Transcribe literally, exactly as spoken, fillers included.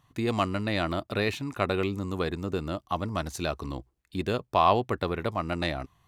ത്തിയ മണ്ണെണ്ണയാണ് റേഷൻ കടകളിൽ നിന്ന് വരുന്നതെന്ന് അവൻ മനസ്സിലാക്കുന്നു, ഇത് പാവപ്പെട്ടവരുടെ മണ്ണെണ്ണയാണ്.